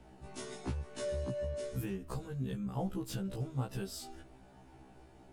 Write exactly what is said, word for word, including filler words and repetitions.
Willkommen im Autozentrum Mathis.